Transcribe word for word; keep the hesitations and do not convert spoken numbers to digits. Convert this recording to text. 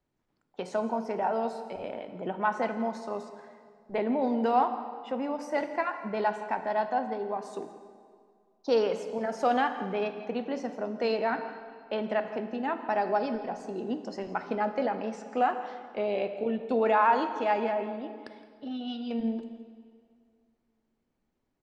que son considerados eh, de los más hermosos del mundo, yo vivo cerca de las cataratas de Iguazú, que es una zona de tríplice frontera entre Argentina, Paraguay y Brasil. Entonces imagínate la mezcla eh, cultural que hay ahí. Y